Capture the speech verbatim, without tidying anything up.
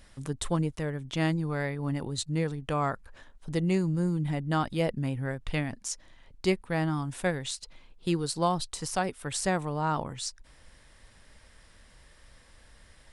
the twenty-third of January, when it was nearly dark, for the new moon had not yet made her appearance. Dick ran on first. He was lost to sight for several hours.